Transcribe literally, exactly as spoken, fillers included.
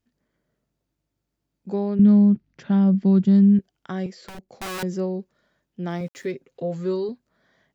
Gyno Travogen Isoconazole Nitrate Ovule